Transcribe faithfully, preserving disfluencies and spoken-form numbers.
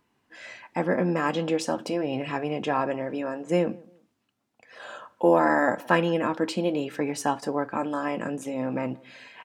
ever imagined yourself doing and having a job interview on Zoom? Or finding an opportunity for yourself to work online on Zoom and